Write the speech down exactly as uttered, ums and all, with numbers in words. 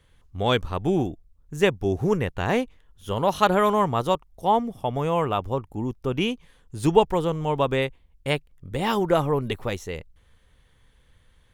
মই ভাবোঁ যে বহু নেতাই জনসাধাৰণৰ মাজত কম সময়ৰ লাভত গুৰুত্ব দি যুৱ প্ৰজন্মৰ বাবে এক বেয়া উদাহৰণ দেখুৱাইছে।